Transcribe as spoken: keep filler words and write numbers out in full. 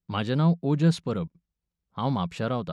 म्हाजें नांव ओजस परब. हांव म्हापश्यां रावतां.